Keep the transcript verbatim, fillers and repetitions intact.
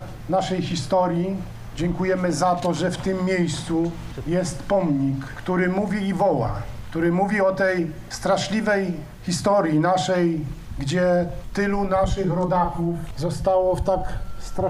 naszej historii. Dziękujemy za to, że w tym miejscu jest pomnik, który mówi i woła, który mówi o tej straszliwej historii naszej, gdzie tylu naszych rodaków zostało w tak straszliwym